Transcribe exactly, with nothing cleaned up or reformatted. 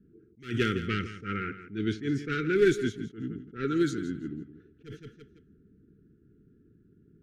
مگر بر سرت نوشت، یعنی سرنوشتش اینطوری بود، سرنوشتش اینطوری بود.